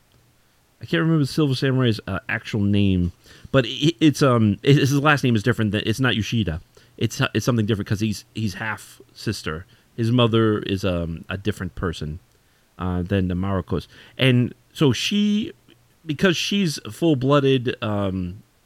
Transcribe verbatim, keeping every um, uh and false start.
I can't remember the Silver Samurai's uh, actual name, but it, it's um it, his last name is different. Than, it's not Yoshida. It's it's something different because he's he's half sister. His mother is um a different person uh, than the Maruko's, and so she because she's full blooded um